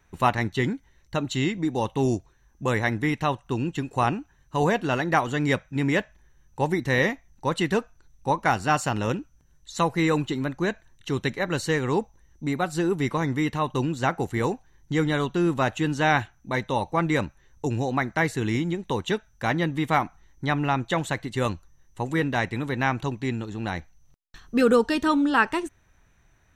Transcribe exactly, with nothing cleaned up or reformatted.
phạt hành chính, thậm chí bị bỏ tù bởi hành vi thao túng chứng khoán, hầu hết là lãnh đạo doanh nghiệp niêm yết, có vị thế, có tri thức, có cả gia sản lớn. Sau khi ông Trịnh Văn Quyết, Chủ tịch ép lờ xê Group, bị bắt giữ vì có hành vi thao túng giá cổ phiếu, nhiều nhà đầu tư và chuyên gia bày tỏ quan điểm ủng hộ mạnh tay xử lý những tổ chức, cá nhân vi phạm nhằm làm trong sạch thị trường. Phóng viên Đài Tiếng nói Việt Nam thông tin nội dung này. Biểu đồ cây thông là cách